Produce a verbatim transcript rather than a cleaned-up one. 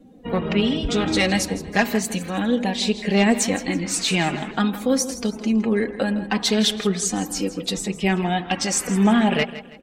Copiii Georgianescu ca festival, dar și creația enesciană. Am fost tot timpul în aceeași pulsație cu ce se cheamă acest mare